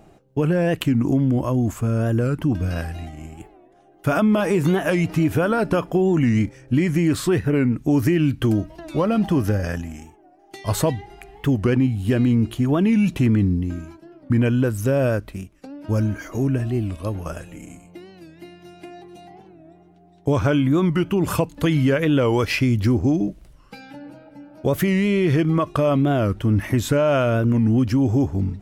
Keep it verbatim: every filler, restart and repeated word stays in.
ولكن أم أوفى لا تبالي. فأما إذ نأيت فلا تقولي لذي صهر أذلت ولم تذالي. أصبت بني منك ونلت مني من اللذات والحلل الغوالي. وهل ينبت الخطي إلا وشيجه؟ وفيهم مقامات حسان وجوههم